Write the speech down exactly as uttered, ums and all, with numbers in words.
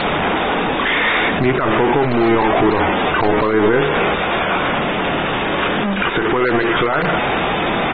ni tampoco muy oscuro. Como podéis ver, se puede mezclar